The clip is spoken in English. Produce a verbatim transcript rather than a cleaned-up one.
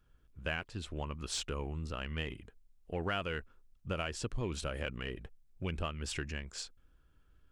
That is one of the stones I made, or rather, that I supposed I had made, went on Mister Jenks.